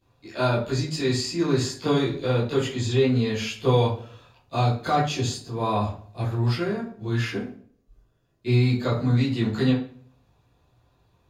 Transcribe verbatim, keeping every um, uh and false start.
позиция силы с той э, точки зрения, что э, качество оружия выше, и, как мы видим, конечно,